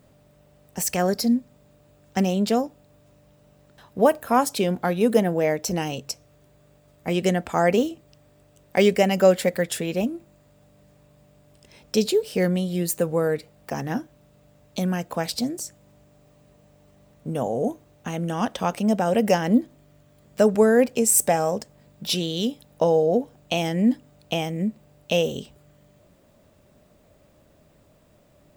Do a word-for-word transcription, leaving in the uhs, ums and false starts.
A skeleton? An angel? What costume are you going to wear tonight? Are you going to party? Are you going to go trick-or-treating? Did you hear me use the word gonna in my questions? No, I'm not talking about a gun. The word is spelled G O N N A.